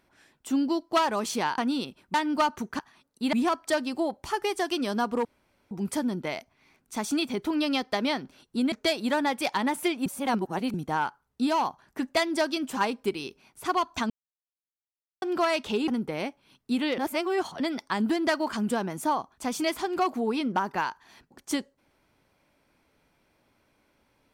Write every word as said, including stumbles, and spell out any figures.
중국과 러시아니 이란과 북한 이란 위협적이고 파괴적인 연합으로 뭉쳤는데 자신이 대통령이었다면 이는 때 일어나지 않았을 일이란 모발입니다. 이어 극단적인 좌익들이 사법당 선거에 개입하는데 이를 생을허는 안 된다고 강조하면서 자신의 선거 구호인 마가, 즉